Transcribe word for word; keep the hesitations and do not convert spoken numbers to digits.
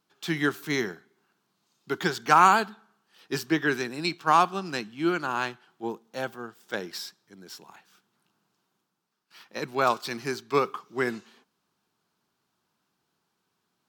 to your fear. Because God is bigger than any problem that you and I will ever face in this life. Ed Welch, in his book, When